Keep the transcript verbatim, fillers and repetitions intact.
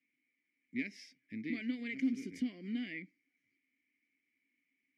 Yes, indeed. Well, not when it Absolutely. comes to Tom, no.